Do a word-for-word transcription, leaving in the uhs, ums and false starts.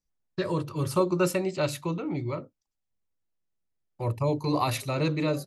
Şey, orta, ortaokulda sen hiç aşık oldun mu İkbal? Ortaokul aşkları biraz